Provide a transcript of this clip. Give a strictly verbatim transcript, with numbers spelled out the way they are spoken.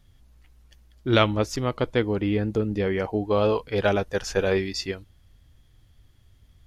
La máxima categoría en donde había jugado era la Tercera División.